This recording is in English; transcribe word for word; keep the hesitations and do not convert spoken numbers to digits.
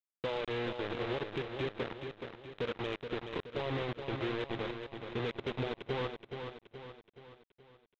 daughters and what is different that makes this performance and be able to make a bit more